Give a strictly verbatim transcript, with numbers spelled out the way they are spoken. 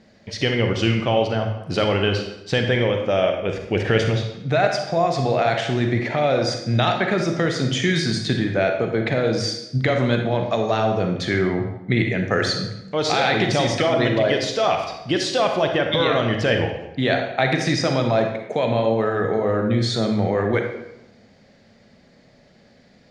Thanksgiving over Zoom calls now? Is that what it is? Same thing with uh, with with Christmas? That's plausible, actually, because not because the person chooses to do that, but because government won't allow them to meet in person. Oh, so I, I can tell government like, to get stuffed. Get stuffed like that bird yeah, on your table. Yeah, I could see someone like Cuomo or, or Newsom or Whit.